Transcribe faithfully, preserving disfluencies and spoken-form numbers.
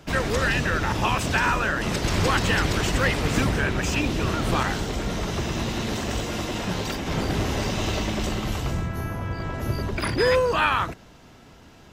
We're entering a hostile area. Watch out for stray bazooka and machine gun fire. Woo!